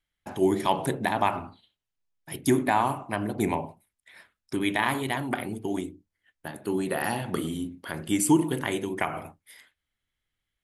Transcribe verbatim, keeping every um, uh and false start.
Tôi không thích đá banh. Tại trước đó năm lớp mười một, tôi bị đá với đám bạn của tôi, là tôi đã bị thằng kia sút cái tay tôi rồi.